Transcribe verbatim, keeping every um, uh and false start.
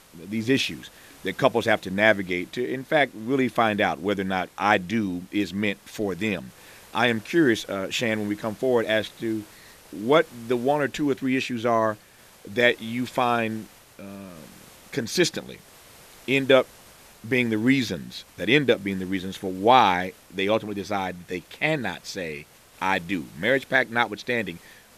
these issues that couples have to navigate to, in fact, really find out whether or not I do is meant for them. I am curious, uh, Shan, when we come forward, as to what the one or two or three issues are that you find uh, consistently end up being the reasons, that end up being the reasons for why they ultimately decide that they cannot say, I do. Marriage pact notwithstanding,